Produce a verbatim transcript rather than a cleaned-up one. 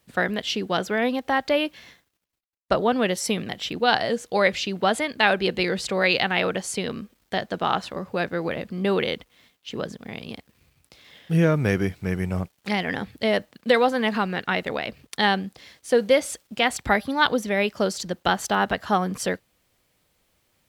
confirm that she was wearing it that day, but one would assume that she was, or if she wasn't, that would be a bigger story, and I would assume that the boss or whoever would have noted she wasn't wearing it. Yeah, maybe, maybe not. I don't know. It, there wasn't a comment either way. Um, so this guest parking lot was very close to the bus stop at Collins Circle.